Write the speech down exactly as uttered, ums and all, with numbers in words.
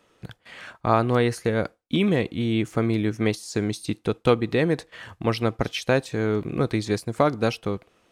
А, ну а если имя и фамилию вместе совместить, то Тоби Дэмит можно прочитать, э, ну это известный факт, да, что